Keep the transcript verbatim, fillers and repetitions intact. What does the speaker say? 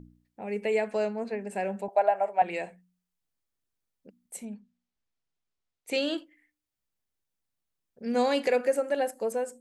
Ahorita ya podemos regresar un poco a la normalidad. Sí. Sí. No, y creo que son de las cosas